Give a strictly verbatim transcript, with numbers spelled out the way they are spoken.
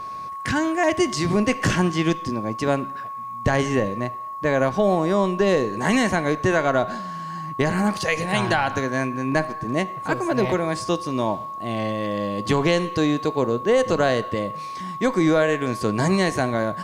考えて自分で感じるっていうのが一番大事だよね。だから本を読んで何々さんが言ってたからやらなくちゃいけないんだとかじゃなくてね、あくまでもこれが一つの、えー、助言というところで捉えて、よく言われるんですよ。何々さんが